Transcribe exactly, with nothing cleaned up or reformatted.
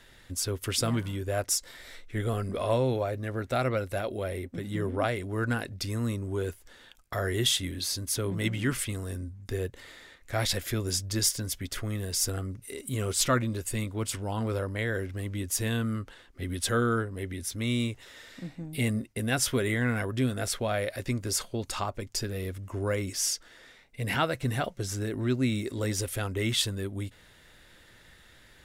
And so for some yeah. of you, that's, you're going, oh, I'd never thought about it that way. But mm-hmm. you're right. We're not dealing with our issues. And so mm-hmm. maybe you're feeling that, gosh, I feel this distance between us, and I'm, you know, starting to think, what's wrong with our marriage? Maybe it's him, maybe it's her, maybe it's me. Mm-hmm. And, and that's what Aaron and I were doing. That's why I think this whole topic today of grace and how that can help is that it really lays a foundation that we